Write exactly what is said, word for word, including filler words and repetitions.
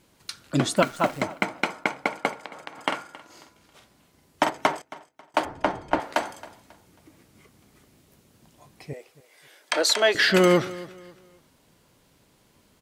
and you start tapping. Okay, let's make sure